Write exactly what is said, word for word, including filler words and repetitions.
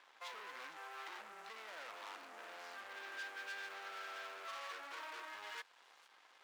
Children have their hungers.